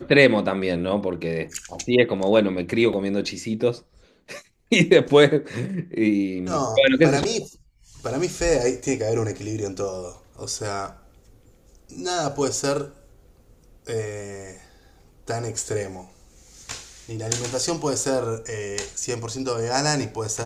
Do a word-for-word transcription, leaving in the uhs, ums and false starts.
extremo también, ¿no? Porque así es como, bueno, me crío comiendo chisitos y después, y No, bueno, qué sé para yo. mí, para mí, Fede, ahí tiene que haber un equilibrio en todo. O sea, nada puede ser eh, tan extremo. Ni la alimentación puede ser eh, cien por ciento vegana, ni puede ser